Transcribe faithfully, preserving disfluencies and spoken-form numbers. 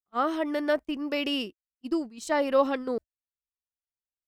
ಆ ಹಣ್ಣನ್ನ ತಿನ್ಬೇಡಿ. ಇದು ವಿಷ ಇರೋ ಹಣ್ಣು.